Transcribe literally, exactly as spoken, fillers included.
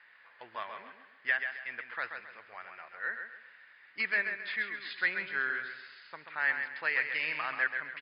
alone, yet in the presence of one another. Even two strangers sometimes play a game on their